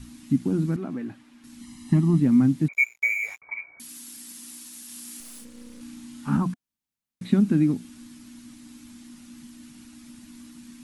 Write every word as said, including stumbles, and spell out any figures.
Si puedes ver la vela. Cerdos diamantes. Ah, ok. Te digo,